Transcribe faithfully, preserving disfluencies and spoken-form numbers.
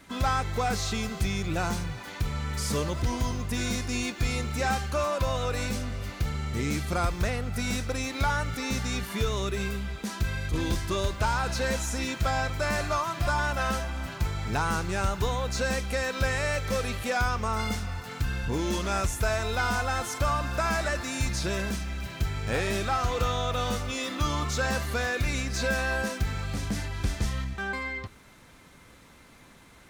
L'acqua scintilla, sono punti dipinti a colori, i frammenti brillanti di fiori, tutto tace e si perde lontana, la mia voce che l'eco richiama, una stella l'ascolta e le dice, e l'aurora ogni luce è felice.